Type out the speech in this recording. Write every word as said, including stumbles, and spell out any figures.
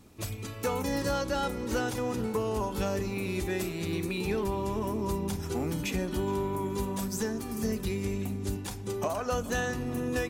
دانه دادم زنون با غریبه ای میو اون که بود زندگی، حالا زندگی